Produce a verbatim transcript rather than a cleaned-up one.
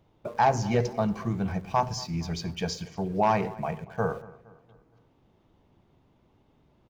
As yet unproven hypotheses are suggested for why it might occur.